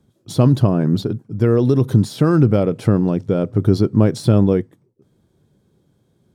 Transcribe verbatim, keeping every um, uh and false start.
sometimes it, they're a little concerned about a term like that because it might sound like